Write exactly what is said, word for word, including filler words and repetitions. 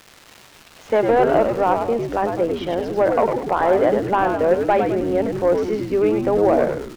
Several of Ruffin's plantations were occupied and plundered by Union forces during the war.